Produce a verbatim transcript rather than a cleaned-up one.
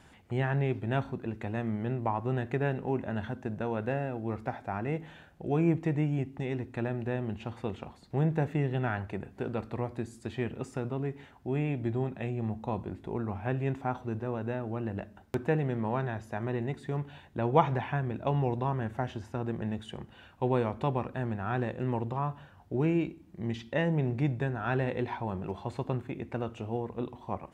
يعني بناخد الكلام من بعضنا كده، نقول انا خدت الدواء ده وارتحت عليه، ويبتدي يتنقل الكلام ده من شخص لشخص. وانت في غنى عن كده، تقدر تروح تستشير الصيدلي وبدون اي مقابل تقول له هل ينفع اخد الدواء ده ولا لا. وبالتالي من موانع استعمال النيكسيوم، لو واحدة حامل او مرضعة ما ينفعش تستخدم النيكسيوم. هو يعتبر امن على المرضعة ومش آمن جدا على الحوامل، وخاصة في الثلاث شهور الأخرى.